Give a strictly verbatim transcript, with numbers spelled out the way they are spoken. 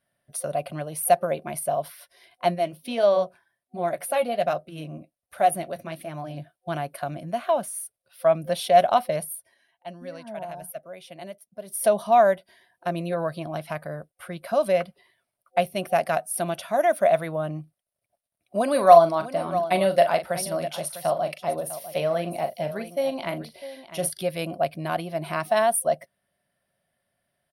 so that I can really separate myself and then feel more excited about being present with my family when I come in the house from the shed office and really yeah. try to have a separation. And it's, but it's so hard. I mean, you were working at Lifehacker pre-COVID. I think that got so much harder for everyone when we were all in lockdown. All in I know that I personally I that just I personally felt like I was like failing at everything, everything and, everything and just giving like not even half-ass, like